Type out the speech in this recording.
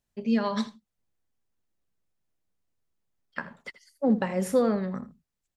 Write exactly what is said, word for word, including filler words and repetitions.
掉，它它是那种白色的吗？